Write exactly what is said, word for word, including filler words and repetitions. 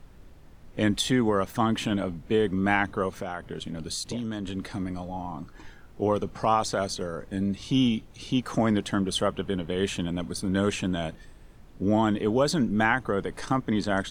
and two were a function of big macro factors, you know, the steam engine coming along or the processor. And he he coined the term disruptive innovation, and that was the notion that, one, it wasn't macro, that companies actually